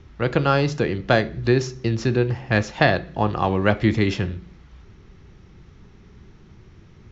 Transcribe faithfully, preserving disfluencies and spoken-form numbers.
recognise the impact this incident has had on our reputation